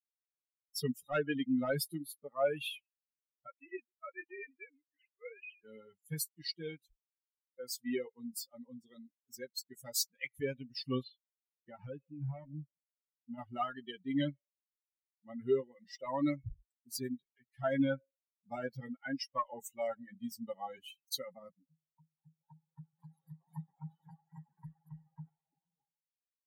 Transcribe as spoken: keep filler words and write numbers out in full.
zum freiwilligen Leistungsbereich hat die A D D in dem Gespräch äh, festgestellt, dass wir uns an unseren selbst gefassten Eckwertebeschluss gehalten haben. Nach Lage der Dinge, man höre und staune, sind keine weiteren Einsparauflagen in diesem Bereich zu erwarten.